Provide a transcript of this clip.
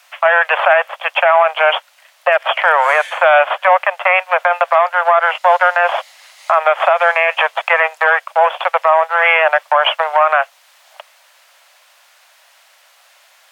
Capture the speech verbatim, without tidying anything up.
fire decides to challenge us, that's true. It's uh, still contained within the Boundary Waters Wilderness. On the southern edge, it's getting very close to the boundary, and of course we want to